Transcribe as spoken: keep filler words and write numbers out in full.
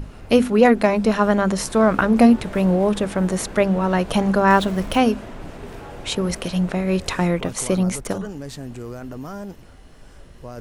If we are going to have another storm, I'm going to bring water from the spring while I can go out of the cave. She was getting very tired of sitting still.